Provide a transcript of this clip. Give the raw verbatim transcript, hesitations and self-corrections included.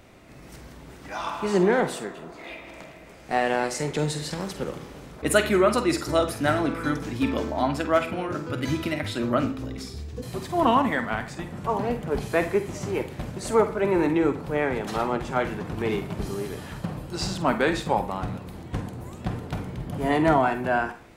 He's a neurosurgeon at uh, Saint Joseph's Hospital. It's like he runs all these clubs to not only prove that he belongs at Rushmore, but that he can actually run the place. What's going on here, Maxie? Oh, hey, Coach Beck, good to see you. This is where we're putting in the new aquarium. I'm in charge of the committee, if you can believe it. This is my baseball diamond. Yeah, I know, and uh,